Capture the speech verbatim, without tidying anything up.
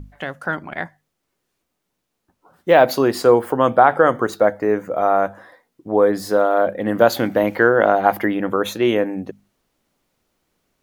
of current wear? Yeah, absolutely. So from a background perspective, uh, was uh, an investment banker uh, after university, and